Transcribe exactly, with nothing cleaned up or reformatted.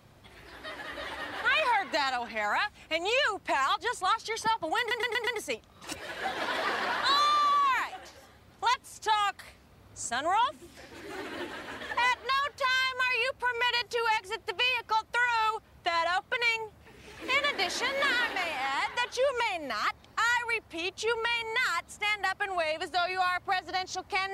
I heard that, O'Hara. And you, pal, just lost yourself a window seat. All right. Let's talk sunroof. At no time are you permitted to exit the vehicle through that opening. In addition, I may add that you may not, I repeat, you may not stand up and wave as though you are a presidential candidate.